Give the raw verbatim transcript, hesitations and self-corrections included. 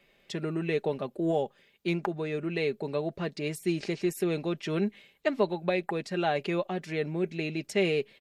theloluleko ngakuwo. Inkqubo yoluleko ngakuphathe esihle ehlisiwe ngoJuni emva kokuba igqwetha lakhe uAdrian Moodley lithe